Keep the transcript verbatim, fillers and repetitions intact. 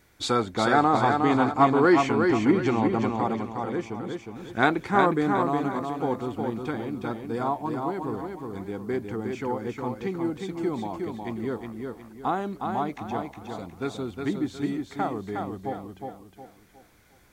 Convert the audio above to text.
says Guyana has been an aberration to regional democratic coalitions, and Caribbean banana exporters maintain that they are unwavering in their bid to ensure a continued secure market in Europe. I'm Mike Jacks, and this is B B C Caribbean Report.